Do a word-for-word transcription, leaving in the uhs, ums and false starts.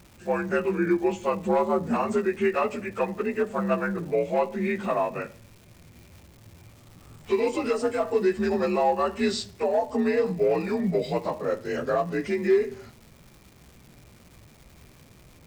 Point है तो video को थोड़ा सा ध्यान से देखिएगा, क्योंकि कंपनी के फंडामेंट बहुत ही खराब है। तो दोस्तों जैसा कि आपको देखने को मिल रहा होगा कि स्टॉक में वॉल्यूम बहुत अप रहते हैं। अगर आप देखेंगे